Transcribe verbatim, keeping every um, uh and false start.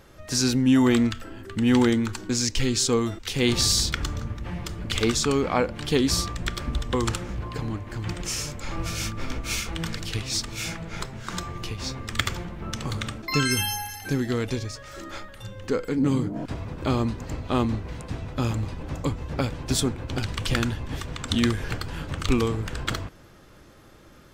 This is mewing, mewing. This is queso, case, queso, uh, case. Oh, come on, come on. Case, case. Oh, there we go, there we go. I did it. D uh, no, um, um, um. Oh, uh, this one. Uh, can you blow?